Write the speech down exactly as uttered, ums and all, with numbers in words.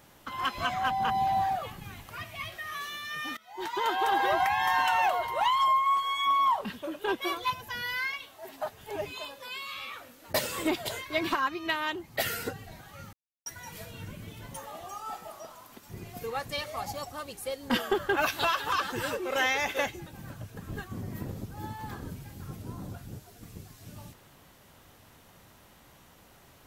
ยังถามอีกนานหรือว่าเจ๊ขอเชือกเพิ่มอีกเส้นนึงแรง